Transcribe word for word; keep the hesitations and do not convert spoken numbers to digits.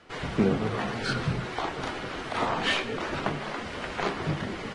No. Oh, shit.